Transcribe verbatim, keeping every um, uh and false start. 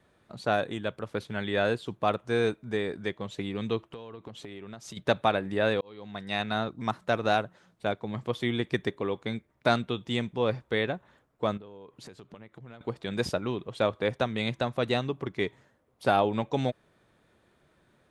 O sea, y la profesionalidad de su parte de, de- de conseguir un doctor o conseguir una cita para el día de hoy o mañana más tardar. O sea, ¿cómo es posible que te coloquen tanto tiempo de espera cuando se supone que es una cuestión de salud? O sea, ustedes también están fallando porque, o sea, uno como